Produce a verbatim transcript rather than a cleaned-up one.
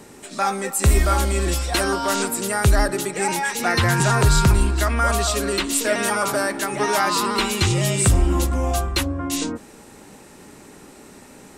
Bamiti, Bamili, everybody to Nyanga at the beginning. Baganza, Shili, come on, the Shili, step me on my back, I'm good, Shili.